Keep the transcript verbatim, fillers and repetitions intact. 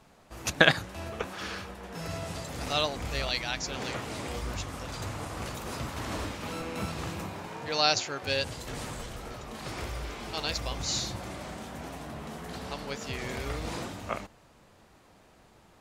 I thought they like accidentally rolled or something. Your last for a bit. Oh, nice bumps. I'm with you.